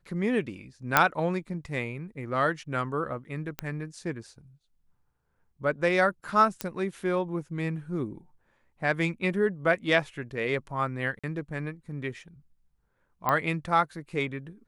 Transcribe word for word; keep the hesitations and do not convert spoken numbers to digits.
communities not only contain a large number of independent citizens, but they are constantly filled with men who, having entered but yesterday upon their independent condition, are intoxicated